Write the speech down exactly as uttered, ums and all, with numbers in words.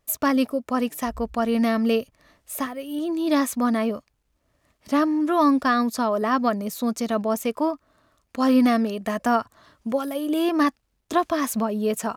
यसपालिको परीक्षाको परिणामले साह्रै निराश बनायो। राम्रो अङ्क आउँछ होला भन्ने सोचेर बसेको, परिणाम हेर्दा त बलैले मात्र पास भइएछ।